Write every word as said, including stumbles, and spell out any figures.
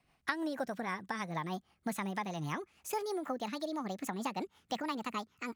आंनि गथ'फोरा बाहागो लानाय मोसानाय बादायलायनायाव सोरनि मुंखौ देरहागिरि महरै फोसावनाय जागोन बेखौ नायनो थाखाय आं